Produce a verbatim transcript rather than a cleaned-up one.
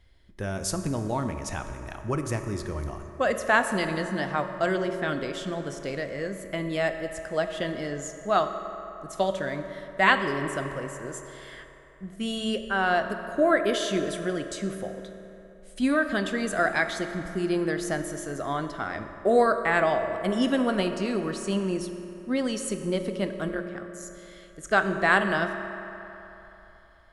Uh, something alarming is happening now. What exactly is going on? Well, it's fascinating, isn't it, how utterly foundational this data is, and yet its collection is, well, it's faltering, badly in some places. The, uh, the core issue is really twofold. Fewer countries are actually completing their censuses on time, or at all. And even when they do, we're seeing these really significant undercounts. It's gotten bad enough